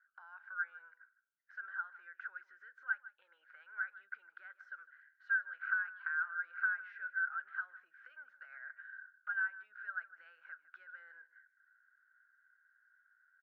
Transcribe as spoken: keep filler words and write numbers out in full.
offering some healthier choices. It's like anything, right? You can get some certainly high calorie, high sugar, unhealthy things there, but I do feel like they have given